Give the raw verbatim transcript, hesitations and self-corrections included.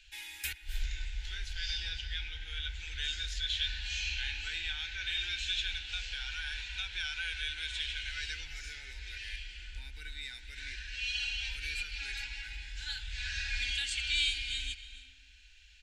Finally आ चुके हम लोग लखनऊ रेलवे स्टेशन एंड भाई यहाँ का रेलवे स्टेशन इतना प्यारा है, इतना प्यारा है रेलवे स्टेशन है भाई। देखो हर जगह लॉक लगे हैं, वहाँ पर भी, यहाँ पर भी, और ये सब प्लेटफॉर्म है। इंटरसिटी